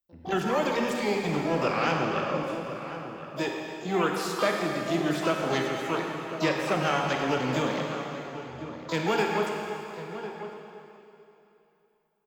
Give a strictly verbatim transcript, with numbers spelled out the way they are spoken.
There's no other industry in the world that I'm aware of that you are expected to give your stuff away for free, yet somehow make a living doing it. And what it, what's